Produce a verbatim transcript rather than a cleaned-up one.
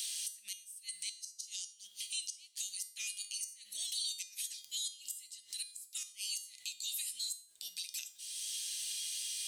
semestre deste ano indica o Estado em segundo lugar no índice de transparência e governança pública.